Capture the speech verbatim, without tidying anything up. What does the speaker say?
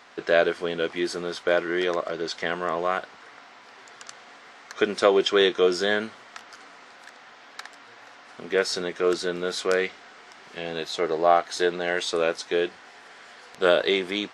with that if we end up using this battery a lot, or this camera a lot. Couldn't tell which way it goes in. I'm guessing it goes in this way, and it sort of locks in there, so that's good. The A V